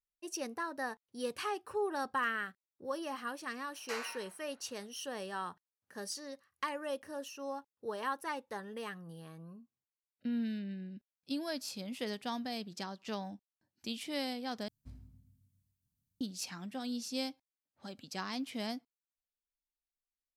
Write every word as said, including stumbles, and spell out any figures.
你捡到的也太酷了吧！我也好想要学水肺潜水哦。可是艾瑞克说我要再等两年。嗯，因为潜水的装备比较重，的确要等你强壮一些，会比较安全。